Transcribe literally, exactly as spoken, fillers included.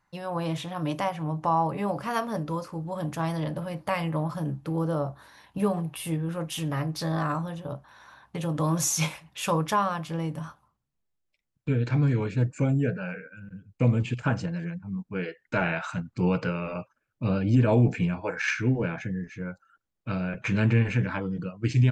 因为我也身上没带什么包，因为我看他们很多徒步很专业的人都会带那种很多的用具，比如说指南针啊，或者那种东西，手杖啊之类的。对，他们有一些专业的人，专门去探险的人，他们会带很多的呃医疗物品啊，或者食物呀、甚至是呃指南针，甚至还有那个卫星电